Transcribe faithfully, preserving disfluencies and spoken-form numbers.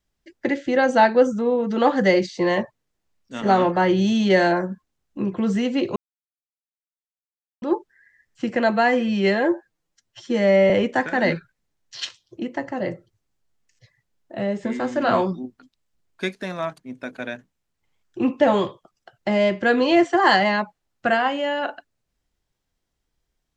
Prefiro as águas do, do Nordeste, né? Sei lá, uma Aham. Bahia. Inclusive, um fica na Bahia, que é Itacaré. Sério? Itacaré. É E sensacional. o, o que que tem lá em Itacaré? Então, é, para mim, é, sei lá, é a praia.